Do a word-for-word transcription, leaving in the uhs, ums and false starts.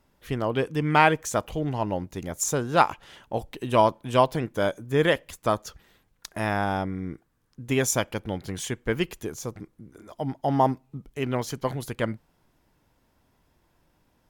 kvinna, och det, det märks att hon har någonting att säga. Och jag, jag tänkte direkt att um, det är säkert någonting superviktigt. Så att om, om man inom situationstecken